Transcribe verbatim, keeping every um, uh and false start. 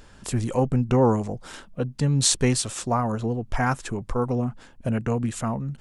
Through the open door oval, a dim space of flowers, a little path to a pergola, an adobe fountain,